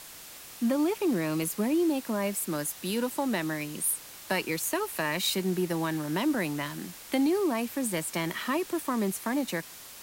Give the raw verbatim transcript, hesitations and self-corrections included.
The living room is where you make life's most beautiful memories. But your sofa shouldn't be the one remembering them. The new life-resistant, high-performance furniture